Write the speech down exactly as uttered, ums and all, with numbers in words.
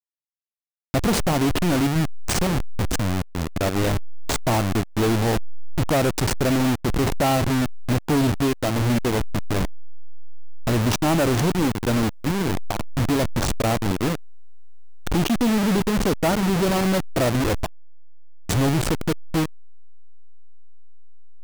Naprostá většina lidí chce zdravě, spát dost dlouho, ukládat se stranou potrostářů, nekouřit a nehlídat vlastní. Ale když máme rozhodnout danou chvíli a udělat to správnou věc, skončíte někdy dokonce tak, že děláme pravý opak. Znovu se